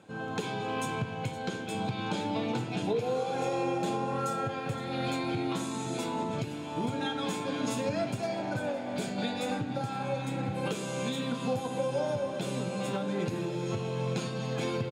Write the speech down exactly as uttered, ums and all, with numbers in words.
Una notte di settembre mi diventai il fuoco